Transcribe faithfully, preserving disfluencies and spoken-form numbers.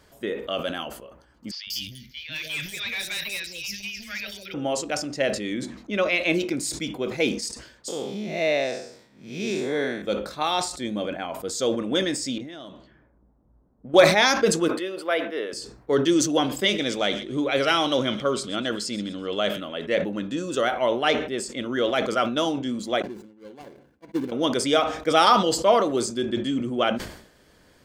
fit of an alpha. You see, you feel like I was mentioning is he's, he's wearing a little bit of muscle, got some tattoos, you know, and, and he can speak with haste. So, yeah, yeah, the costume of an alpha. So when women see him, what happens with dudes like this, or dudes who I'm thinking is like, who, because I don't know him personally, I've never seen him in real life and nothing like that, but when dudes are, are like this in real life, because I've known dudes like this in real life, I'm thinking of one, because he, because I almost thought it was the, the dude who I